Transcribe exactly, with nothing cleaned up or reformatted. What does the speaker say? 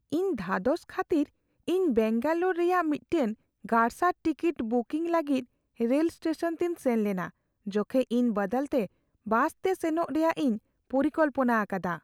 ᱤᱧ ᱫᱷᱟᱫᱚᱥ ᱠᱷᱟᱹᱛᱤᱨ ᱤᱧ ᱵᱮᱝᱜᱟᱞᱳᱨ ᱨᱮᱭᱟᱜ ᱢᱤᱫᱴᱟᱝ ᱜᱟᱨᱥᱟᱨ ᱴᱤᱠᱤᱴ ᱵᱩᱠᱤᱝ ᱞᱟᱹᱜᱤᱫ ᱨᱮᱞ ᱥᱴᱮᱥᱚᱱ ᱛᱮᱧ ᱥᱮᱱ ᱞᱮᱱᱟ ᱡᱚᱠᱷᱮᱡ ᱤᱧ ᱵᱟᱫᱟᱞᱛᱮ ᱵᱟᱥᱛᱮ ᱥᱮᱱᱚᱜ ᱨᱮᱭᱟᱜ ᱤᱧ ᱯᱚᱨᱤᱠᱚᱞᱯᱚᱱᱟ ᱟᱠᱟᱫᱟ ᱾